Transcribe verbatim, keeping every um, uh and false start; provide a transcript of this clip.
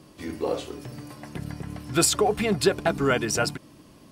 You blush with. The Scorpion Dip apparatus has been